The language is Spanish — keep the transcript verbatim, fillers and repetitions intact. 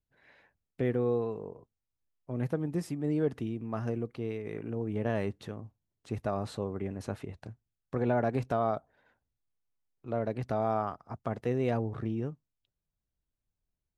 Pero honestamente sí me divertí más de lo que lo hubiera hecho si estaba sobrio en esa fiesta. Porque la verdad que estaba, la verdad que estaba, aparte de aburrido,